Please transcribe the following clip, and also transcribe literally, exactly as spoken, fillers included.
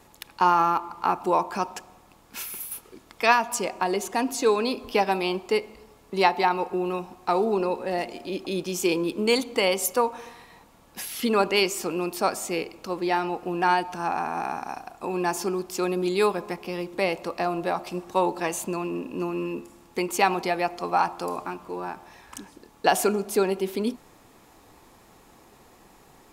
a, a Burkhardt. Grazie alle scansioni chiaramente li abbiamo uno a uno eh, i, i disegni. Nel testo fino adesso non so se troviamo un'altra una soluzione migliore, perché ripeto è un work in progress, non, non pensiamo di aver trovato ancora la soluzione definitiva.